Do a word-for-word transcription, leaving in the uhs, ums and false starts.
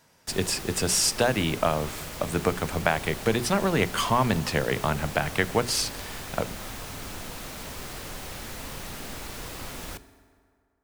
It's, it's a study of, of the book of Habakkuk, but it's not really a commentary on Habakkuk. What's... Uh,